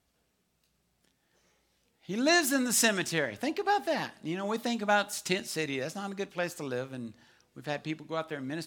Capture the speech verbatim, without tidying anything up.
He lives in the cemetery. Think about that. You know, we think about Tent City. That's not a good place to live. And we've had people go out there and minister